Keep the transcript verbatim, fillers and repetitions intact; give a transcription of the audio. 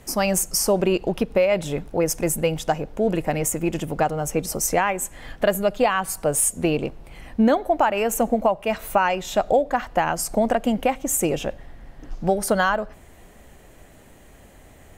Sobre o que pede o ex-presidente da República nesse vídeo divulgado nas redes sociais, trazendo aqui aspas dele. Não compareçam com qualquer faixa ou cartaz contra quem quer que seja. Bolsonaro